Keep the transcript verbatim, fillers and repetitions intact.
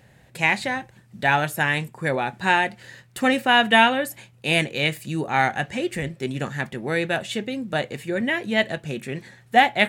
Cash App, dollar sign Queerwalk Pod, twenty-five dollars. And if you are a patron, then you don't have to worry about shipping. But if you're not yet a patron, that